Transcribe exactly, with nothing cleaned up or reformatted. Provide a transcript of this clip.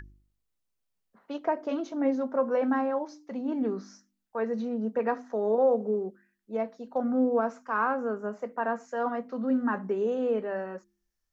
Fica quente, mas o problema é os trilhos, coisa de, de pegar fogo. E aqui, como as casas, a separação é tudo em madeiras,